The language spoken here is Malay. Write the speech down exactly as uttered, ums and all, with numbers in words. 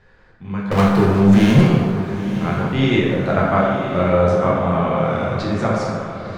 Macam-macam movie ni, uh, tapi tak dapat uh, sebab uh, Encik Nizam